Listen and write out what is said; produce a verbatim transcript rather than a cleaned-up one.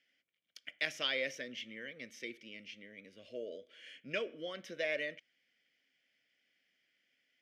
S I S engineering and safety engineering as a whole. Note one to that entry.